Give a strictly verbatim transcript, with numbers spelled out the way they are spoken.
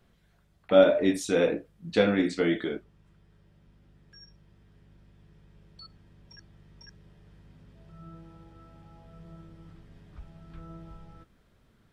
but it's uh, generally it's very good.